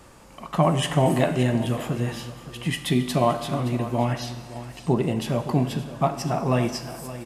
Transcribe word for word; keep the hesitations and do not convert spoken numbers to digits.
I can't just can't get the ends off of this. It's just too tight, so I need a vice to put it in. So I'll come to, back to that later.